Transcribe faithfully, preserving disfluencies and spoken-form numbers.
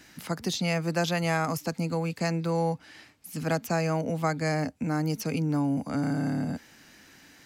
Faktycznie wydarzenia ostatniego weekendu zwracają uwagę na nieco inną